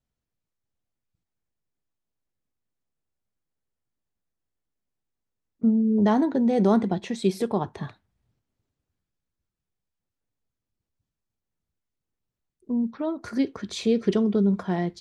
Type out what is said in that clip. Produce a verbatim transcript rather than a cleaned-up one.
음 나는 근데 너한테 맞출 수 있을 것 같아. 음 그럼 그게 그치. 그 정도는 가야지.